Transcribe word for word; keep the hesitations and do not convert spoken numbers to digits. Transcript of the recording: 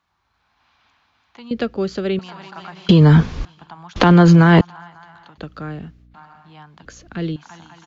Ты не такой современный, как Афина, потому что она знает, кто такая Яндекс Алиса.